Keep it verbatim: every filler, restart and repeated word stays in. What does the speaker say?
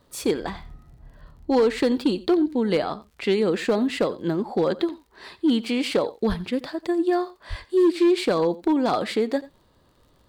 起来，我身体动不了，只有双手能活动，一只手挽着他的腰，一只手不老实的